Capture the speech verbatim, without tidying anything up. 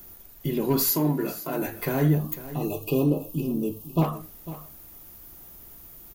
Il ressemble à la caille à laquelle il n'est pas.